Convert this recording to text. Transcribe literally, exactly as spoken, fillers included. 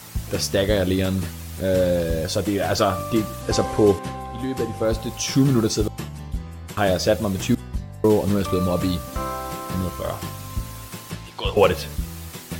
der stacker jeg Leon. Øh, så det er altså, det, altså på i løbet af de første tyve minutter siden har jeg sat mig med tyve, og nu har jeg slået mig op i hundrede og fyrre. Det er gået hurtigt.